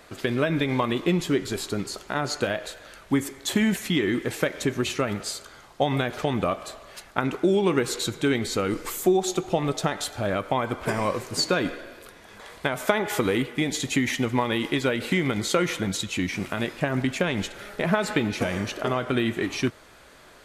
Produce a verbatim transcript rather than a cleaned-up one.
have been lending money into existence as debt with too few effective restraints on their conduct, and all the risks of doing so forced upon the taxpayer by the power of the state. Now, thankfully, the institution of money is a human social institution and it can be changed. It has been changed, and I believe it should.